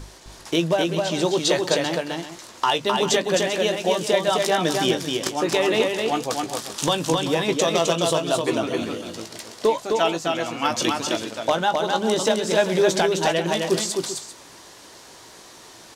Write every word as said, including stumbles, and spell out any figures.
एक बार एक चीजों को चेक करना है, आइटम को चेक करना है कि कौन सी आइटम आपके यहाँ मिलती है। सर कह रहे हैं वन फोर्टी यानी चौदह हजार नौ सौ नब्बे। तो चालीस मात्र और मैं आपको बता दूं, जैसे आपने देखा वीडियो स्टार्टिंग हाईलाइट में कुछ